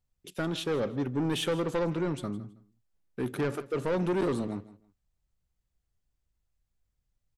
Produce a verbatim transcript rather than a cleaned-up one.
İki tane şey var. Bir, bunun eşyaları falan duruyor mu sende? E, kıyafetler falan duruyor o zaman.